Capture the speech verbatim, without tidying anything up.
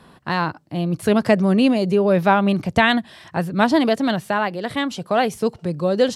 המצרים הקדמונים הדירו איבר מין קטן, אז מה שאני בעצם מנסה להגיד לכם, שכל העיסוק בגודל